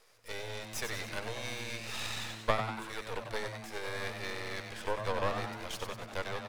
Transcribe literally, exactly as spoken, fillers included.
תראי, אני בא עם חיות אירופאית מכלול גאורנית מהשתלות מנטליות